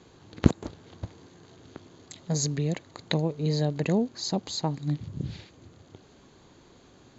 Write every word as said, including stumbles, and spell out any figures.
сбер кто изобрел сапсаны